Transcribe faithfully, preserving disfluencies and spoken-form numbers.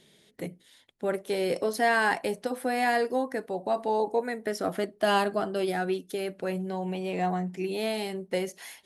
Porque, o sea, esto fue algo que poco a poco me empezó a afectar cuando ya vi que pues no me llegaban clientes.